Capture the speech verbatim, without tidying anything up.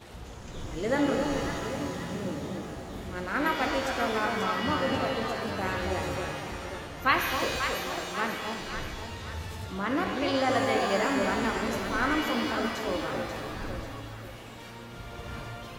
తల్లిదండ్రులు మా నాన్న పట్టించుకోవాలా, మా అమ్మ కూడా పట్టించుకుంటాను. ఫస్ట్ వన్ మన పిల్లల దగ్గర మనం స్థానం సంపాదించుకోవాలి.